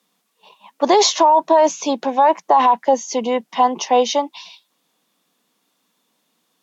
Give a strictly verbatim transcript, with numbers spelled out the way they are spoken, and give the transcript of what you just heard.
With this troll post he provoked the hackers to do penetration